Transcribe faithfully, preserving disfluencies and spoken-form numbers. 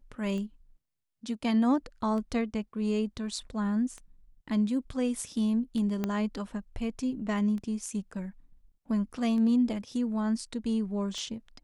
Pray. You cannot alter the Creator's plans, and you place him in the light of a petty vanity seeker when claiming that he wants to be worshipped.